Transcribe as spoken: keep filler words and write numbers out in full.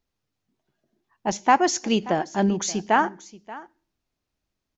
Estava escrita en occità.